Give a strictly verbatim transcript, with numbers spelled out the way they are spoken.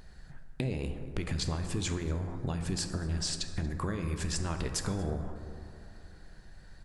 A. Because life is real, life is earnest, and the grave is not its goal.